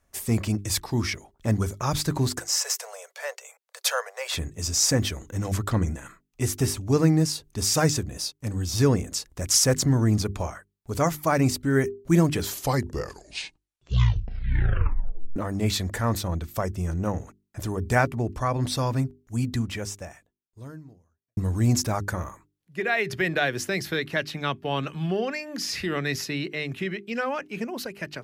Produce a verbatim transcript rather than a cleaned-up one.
Thinking is crucial, and with obstacles consistently impending, determination is essential in overcoming them. It's this willingness, decisiveness, and resilience that sets Marines apart. With our fighting spirit, we don't just fight battles. Our nation counts on to fight the unknown. And through adaptable problem solving, we do just that. Learn more at marines dot com. G'day, it's Ben Davis. Thanks for catching up on Mornings here on S E N Q. But you know what? You can also catch up